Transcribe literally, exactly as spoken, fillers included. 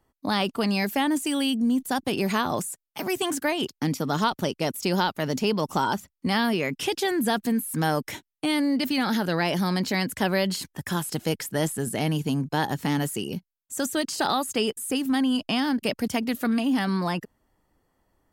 Like when your fantasy league meets up at your house. Everything's great until the hot plate gets too hot for the tablecloth. Now your kitchen's up in smoke. And if you don't have the right home insurance coverage, the cost to fix this is anything but a fantasy. So switch to Allstate, save money, and get protected from mayhem like